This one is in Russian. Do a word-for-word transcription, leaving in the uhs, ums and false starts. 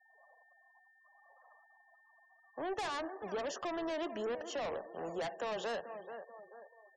Да, девушка у меня любила пчелы, я тоже.